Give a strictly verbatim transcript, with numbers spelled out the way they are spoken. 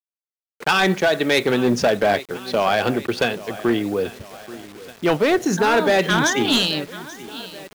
Kime tried to make him an inside backer, so I one hundred percent agree with. You know, Vance is not oh, a bad D C.